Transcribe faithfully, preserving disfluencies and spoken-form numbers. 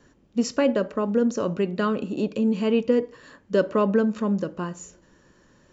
Despite the problems or breakdown, it inherited the problem from the past.